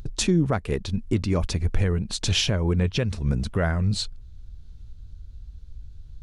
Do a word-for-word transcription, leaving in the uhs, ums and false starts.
too ragged and idiotic appearance to show in a gentleman's grounds.